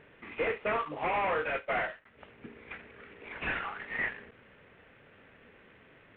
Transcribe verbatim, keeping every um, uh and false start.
Hit something hard up there.